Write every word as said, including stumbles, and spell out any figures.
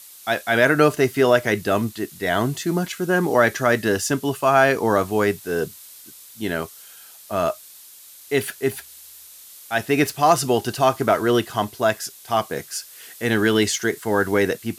I, I don't know if they feel like I dumbed it down too much for them, or I tried to simplify or avoid the, you know, uh, if, if I think it's possible to talk about really complex topics in a really straightforward way that people